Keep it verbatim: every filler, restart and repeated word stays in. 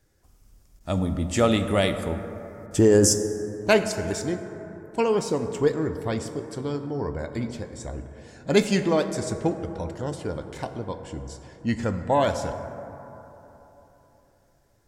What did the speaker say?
And we'd be jolly grateful. Cheers. Thanks for listening. Follow us on Twitter and Facebook to learn more about each episode. And if you'd like to support the podcast, you have a couple of options. You can buy us a